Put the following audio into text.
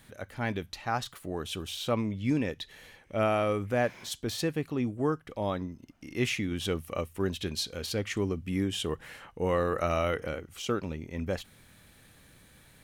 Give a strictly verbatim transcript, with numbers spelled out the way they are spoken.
a kind of task force or some unit uh, that specifically worked on issues of, of for instance, uh, sexual abuse or, or uh, uh, certainly invest.